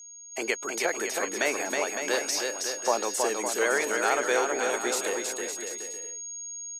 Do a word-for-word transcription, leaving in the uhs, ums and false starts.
and get protected, and get protected from mayhem, from mayhem like, like this. this. Bundled savings vary and are not available in every state.